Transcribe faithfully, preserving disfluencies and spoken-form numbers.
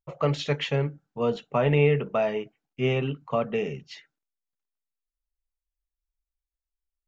The method of construction was pioneered by A. L. Cordage.